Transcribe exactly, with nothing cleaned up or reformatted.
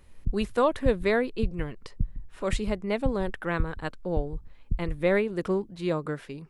We thought her very ignorant, for she had never learnt grammar at all, and very little geography.